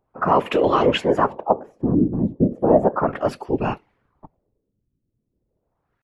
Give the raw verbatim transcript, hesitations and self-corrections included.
Gekaufte Orangensaft Oxfam beispielsweise kommt aus Kuba.